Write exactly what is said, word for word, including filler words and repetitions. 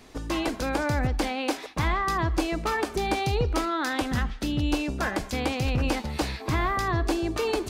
Happy birthday, happy birthday, Brian. Happy birthday, happy birthday.